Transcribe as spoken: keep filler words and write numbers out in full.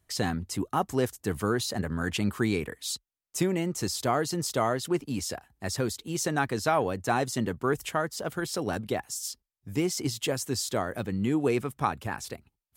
X M to uplift diverse and emerging creators. Tune in to Stars and Stars with Issa as host Issa Nakazawa dives into birth charts of her celeb guests. This is just the start of a new wave of podcasting.